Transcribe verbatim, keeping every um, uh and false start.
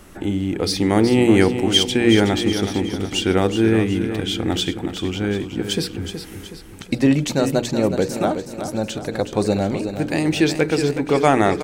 I o Simonie, i o puszczy, i o naszym stosunku do przyrody, i też o naszej kulturze, i o wszystkim. Idylliczna znaczy nieobecna? Znaczy taka poza nami? Wydaje mi się, że taka zredukowana.